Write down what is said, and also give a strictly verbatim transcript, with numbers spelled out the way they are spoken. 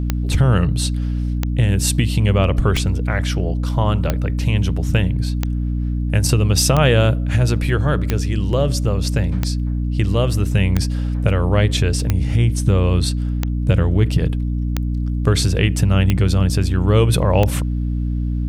terms and speaking about a person's actual conduct, like tangible things. And so the Messiah has a pure heart because he loves those things. He loves the things that are righteous and he hates those that are wicked. Verses eight to nine, he goes on, he says, your robes are all